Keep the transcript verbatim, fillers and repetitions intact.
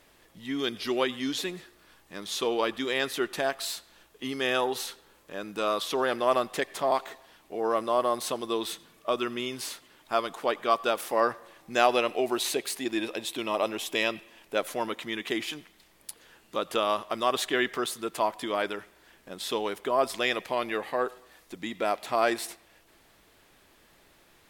you enjoy using. And so I do answer texts, emails, and uh, sorry I'm not on TikTok or I'm not on some of those other means. Haven't quite got that far. Now that I'm over sixty, I just do not understand that form of communication. But uh, I'm not a scary person to talk to either. And so if God's laying upon your heart to be baptized,